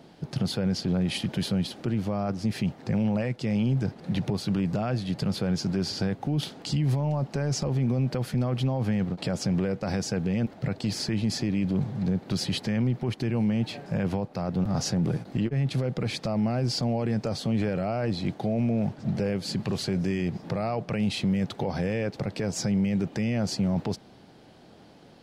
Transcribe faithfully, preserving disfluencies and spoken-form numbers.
transferência a instituições privadas, enfim, tem um leque ainda de possibilidades de transferência desses recursos que vão até, salvo engano, até o final de novembro, que a Assembleia está recebendo para que seja inserido dentro do sistema e posteriormente é votado na Assembleia. E a gente vai prestar mais são orientações gerais de como deve se proceder para o preenchimento correto, para que essa emenda tenha assim uma possibilidade